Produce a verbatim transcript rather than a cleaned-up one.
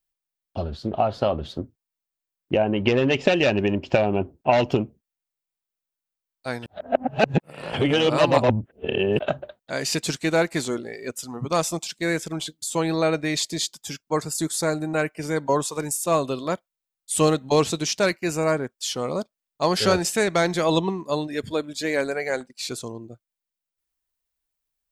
alırsın, arsa alırsın. Yani geleneksel yani benimki tamamen. Altın. Aynen. Ama e, işte Türkiye'de herkes öyle yatırım yapıyordu. Aslında Türkiye'de yatırımcılık son yıllarda değişti. İşte Türk borsası yükseldiğinde herkese borsadan hisse aldırdılar. Sonra borsa düştü, herkes zarar etti şu aralar. Ama şu evet. an ise bence alımın alın, yapılabileceği yerlere geldik işte sonunda.